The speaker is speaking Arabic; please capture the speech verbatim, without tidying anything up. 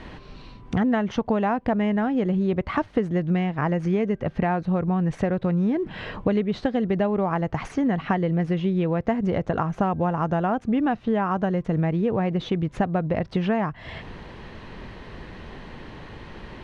عندنا الشوكولا كمان يلي هي بتحفز الدماغ على زيادة إفراز هرمون السيروتونين واللي بيشتغل بدوره على تحسين الحالة المزاجية وتهدئة الأعصاب والعضلات بما فيها عضلة المريء، وهذا الشيء بيتسبب بارتجاع